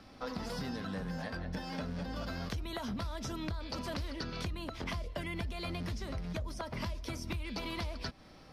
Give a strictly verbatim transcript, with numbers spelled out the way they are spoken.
sinirlerine. Kimi lahmacundan utanır, kimi her önüne gelene gıcık. Ya uzak herkes birbirine.